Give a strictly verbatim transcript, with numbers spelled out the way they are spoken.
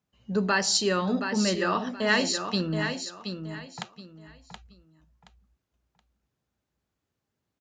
Do bastião, do bastião o melhor, o melhor é a espinha. É a espinha. É a espinha.